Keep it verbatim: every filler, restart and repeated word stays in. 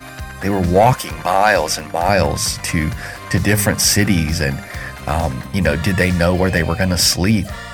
They were walking miles and miles to to different cities, and um, you know, did they know where they were going to sleep?